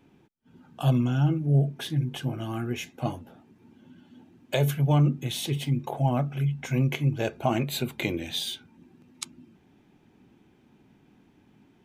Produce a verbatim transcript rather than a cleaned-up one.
A man walks into an Irish pub. Everyone is sitting quietly drinking their pints of Guinness.